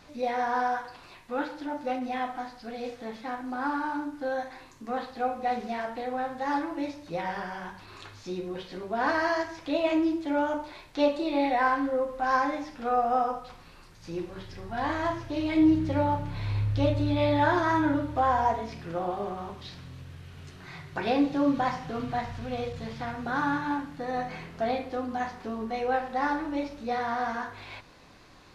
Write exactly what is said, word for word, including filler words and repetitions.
Я vostro gagna pastoressa charmante, vostro gagna per guardare lo bestia. Si vos trovați che ani trop, che tireranno lo pale scrop. Si vos trovați che ani trop, che tireranno lo pale scrop. Prendo un bastone, pastoressa charmante, prendo un bastone per guardare lo bestia.